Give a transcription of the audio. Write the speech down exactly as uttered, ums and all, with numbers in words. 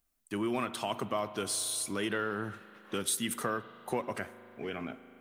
Do we want to talk about the Slater, the Steve Kerr quote? Okay, we'll wait on that.